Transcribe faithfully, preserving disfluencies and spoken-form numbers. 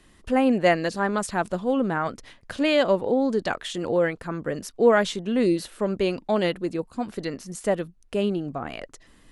Plain then that I must have the whole amount, clear of all deduction or encumbrance, or I should lose from being honoured with your confidence instead of gaining by it.